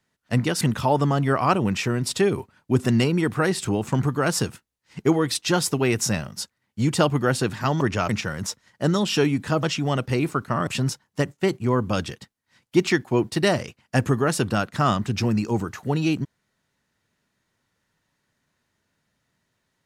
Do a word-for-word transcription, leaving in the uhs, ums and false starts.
And Guess can call them on your auto insurance too with the Name Your Price tool from Progressive. It works just the way it sounds. You tell Progressive how much job insurance, and they'll show you how much you want to pay for car options that fit your budget. Get your quote today at Progressive dot com to join the over twenty-eight